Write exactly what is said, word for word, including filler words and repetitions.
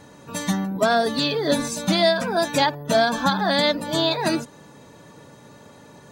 Well, you still got the heart in